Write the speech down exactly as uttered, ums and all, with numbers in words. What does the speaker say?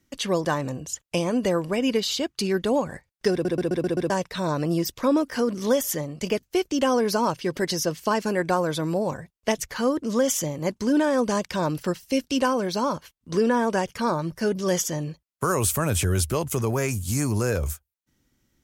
natural diamonds. And they're ready to ship to your door. Go to dot com and use promo code LISTEN to get fifty dollars off your purchase of five hundred dollars or more. That's code LISTEN at Blue Nile dot com for fifty dollars off. Blue Nile dot com, code LISTEN. Burrow's furniture is built for the way you live.